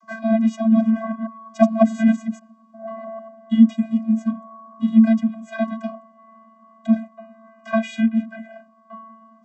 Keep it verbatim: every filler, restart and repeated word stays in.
可爱的小毛人叫我狮子子，一听名字你应该就能猜得到，对，他是你的人。